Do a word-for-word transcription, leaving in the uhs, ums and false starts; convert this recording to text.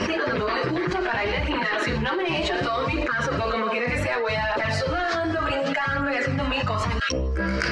Cuando me voy justo para ir al gimnasio, no me he hecho todos mis pasos, pero como quiera que sea, voy a estar sudando, brincando y haciendo mil cosas.